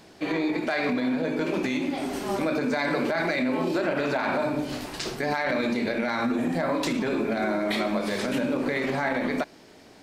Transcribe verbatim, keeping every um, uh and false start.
Cái, cái tay của mình hơi cứng một tí, nhưng mà thực ra cái động tác này nó cũng rất là đơn giản thôi. Thứ hai là mình chỉ cần làm đúng theo trình tự là là mọi người vẫn rất ok. Thứ hai là cái tay